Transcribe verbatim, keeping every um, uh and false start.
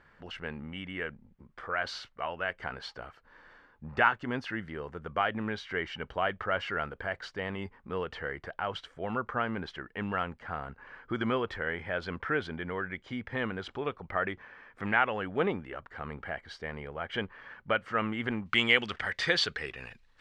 establishment, media, press, all that kind of stuff. Documents reveal that the Biden administration applied pressure on the Pakistani military to oust former Prime Minister Imran Khan, who the military has imprisoned in order to keep him and his political party from not only winning the upcoming Pakistani election, but from even being able to participate in it.